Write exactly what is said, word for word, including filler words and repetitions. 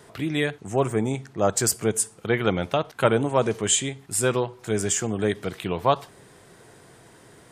aprilie vor veni la acest preț reglementat, care nu va depăși zero virgulă treizeci și unu lei per kilowatt.